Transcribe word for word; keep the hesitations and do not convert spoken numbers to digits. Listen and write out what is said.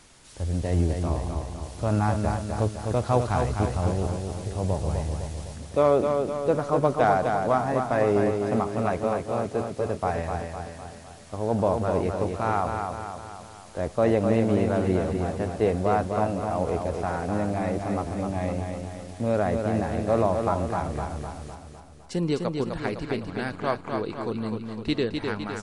ตัดสินใจอยู่ต่อก็น่าจะก็เข้าข่ายที่เขาที่เขาบอกไว้ก็ก็ถ้าเขาประกาศว่าให้ไปสมัครเมื่อไหร่ก็ก็จะจะไปเขาก็บอกรายละเอียดคร่าวๆแต่ก็ยังไม่มีรายละเอียดมาชัดเจนว่าต้องเอาเอกสารยังไงสมัครยังไงเมื่อไหร่ที่ไหนก็รอฟังกันเช่นเดียวกับคนไทยที่เป็นหัวหน้าครอบครัวอีกคนหนึ่งที่เดินทางมา